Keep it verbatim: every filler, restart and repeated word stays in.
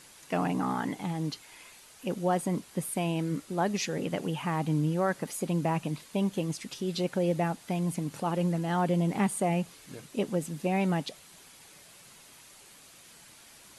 going on. And it wasn't the same luxury that we had in New York of sitting back and thinking strategically about things and plotting them out in an essay. Yeah. It was very much